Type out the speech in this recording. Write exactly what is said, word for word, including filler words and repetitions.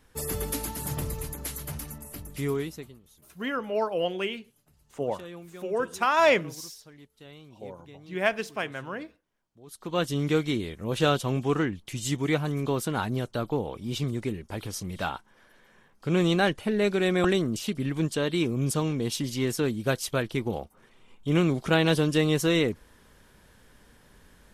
비오에이 세계 뉴스. Three or more only? Four. Four times. Horrible. Do you have this by memory? 모스크바 진격이 러시아 정부를 뒤집으려 한 것은 아니었다고 이십육일 밝혔습니다. 그는 이날 텔레그램에 올린 십일 분짜리 음성 메시지에서 이같이 밝히고, 이는 우크라이나 전쟁에서의